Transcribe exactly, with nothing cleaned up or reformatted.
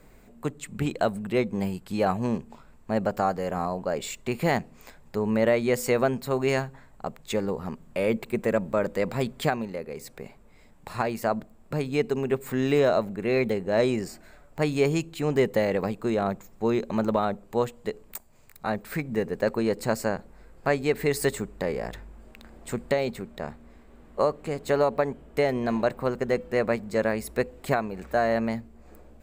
कुछ भी अपग्रेड नहीं किया हूँ, मैं बता दे रहा हूँ गाइस, ठीक है। तो मेरा ये सेवन्थ हो गया। अब चलो हम एट की तरफ बढ़ते हैं। भाई क्या मिलेगा इस पे? भाई साहब भाई ये तो मेरे फुल्ली अपग्रेड है गाइस। भाई यही क्यों देता है रे भाई? कोई आर्ट कोई मतलब आर्ट पोस्ट आउटफिट दे देता है कोई अच्छा सा। भाई ये फिर से छुट्टा यार, छुट्टा ही छुट्टा। ओके चलो अपन टेन नंबर खोल के देखते हैं भाई ज़रा इस पर क्या मिलता है हमें।